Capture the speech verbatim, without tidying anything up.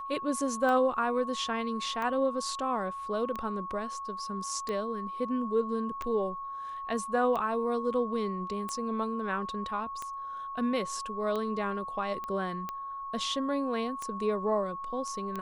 It was as though I were the shining shadow of a star afloat upon the breast of some still and hidden woodland pool, as though I were a little wind dancing among the mountain tops, a mist whirling down a quiet glen, a shimmering lance of the aurora pulsing in the